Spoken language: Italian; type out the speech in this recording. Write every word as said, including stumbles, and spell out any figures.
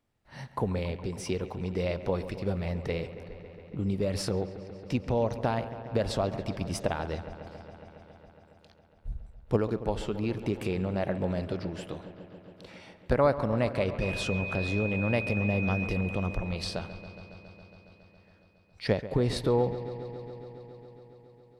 come pensiero, come idee, poi effettivamente l'universo ti porta verso altri tipi di strade. Quello che posso dirti è che non era il momento giusto, però ecco, non è che hai perso un'occasione, non è che non hai mantenuto una promessa. Cioè questo